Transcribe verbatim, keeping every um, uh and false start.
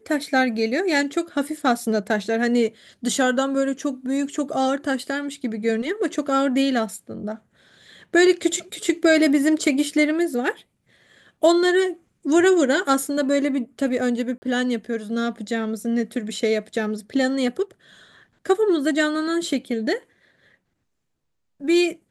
Taşlar geliyor. Yani çok hafif aslında taşlar. Hani dışarıdan böyle çok büyük, çok ağır taşlarmış gibi görünüyor ama çok ağır değil aslında. Böyle küçük küçük böyle bizim çekişlerimiz var. Onları vura vura aslında böyle bir tabii önce bir plan yapıyoruz. Ne yapacağımızı, ne tür bir şey yapacağımızı planını yapıp kafamızda canlanan şekilde bir